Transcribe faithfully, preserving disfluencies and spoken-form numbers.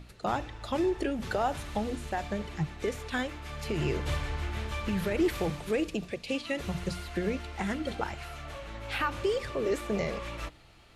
God coming through God's own servant at this time to you. Be ready for great impartation of the Spirit and life. Happy listening.